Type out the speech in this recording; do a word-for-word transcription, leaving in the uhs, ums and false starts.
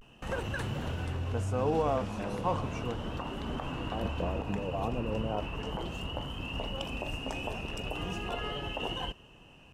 بس هو خاطب شويه. عارف عارف لو عمل اغنيه